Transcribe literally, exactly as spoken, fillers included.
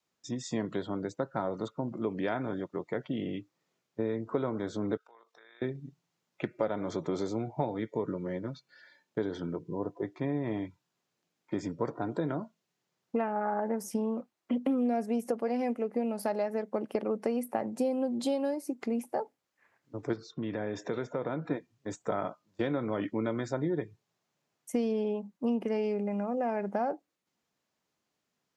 Sí, siempre son destacados los colombianos. Yo creo que aquí eh, en Colombia es un deporte que para nosotros es un hobby, por lo menos, pero es un deporte que, que es importante, ¿no? Claro, sí. ¿No has visto, por ejemplo, que uno sale a hacer cualquier ruta y está lleno, lleno de ciclistas? No, pues mira, este restaurante está lleno, no hay una mesa libre. Sí, increíble, ¿no? La verdad,